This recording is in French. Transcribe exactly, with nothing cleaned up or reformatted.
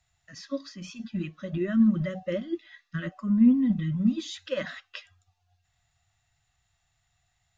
La source est située près du hameau d'Appel, dans la commune de Nieschkerk.